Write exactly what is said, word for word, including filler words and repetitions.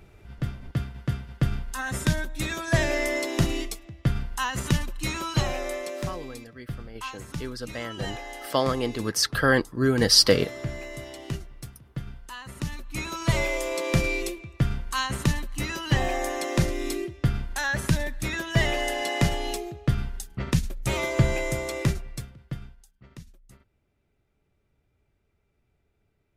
I circulate, I circulate. Following the Reformation, it was abandoned, falling into its current ruinous state.